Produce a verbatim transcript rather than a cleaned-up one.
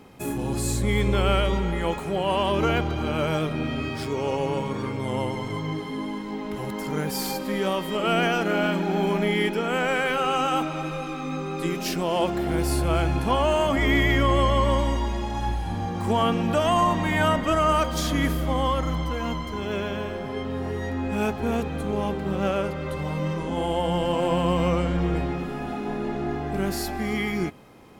Fossi nel mio cuore per un giorno, potresti avere un'idea di ciò che sento io quando mi abbracci forte a te e petto a petto a noi respiri.